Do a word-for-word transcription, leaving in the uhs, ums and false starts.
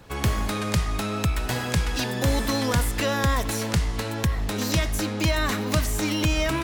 И буду ласкать я тебя во вселенной.